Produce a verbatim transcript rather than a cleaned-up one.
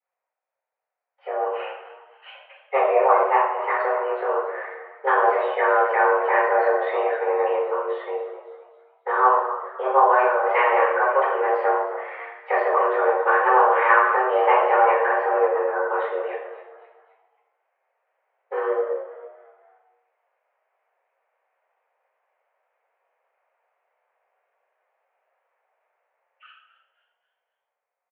就在联络加加州那种，那我就需要交加州州税和那个联邦税。然后如果我有在两个不同的州就是工作的话，那么我还要分别再交两个州的那个报税表。嗯。